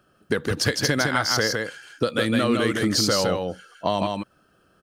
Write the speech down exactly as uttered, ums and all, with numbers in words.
They're protecting an asset that they know they can sell. Um,